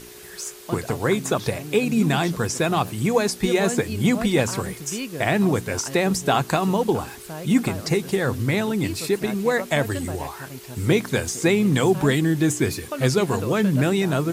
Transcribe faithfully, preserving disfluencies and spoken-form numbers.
With the rates up to eighty-nine percent off U S P S and U P S rates. And with the Stamps dot com mobile app, you can take care of mailing and shipping wherever you are. Make the same no-brainer decision as over one million other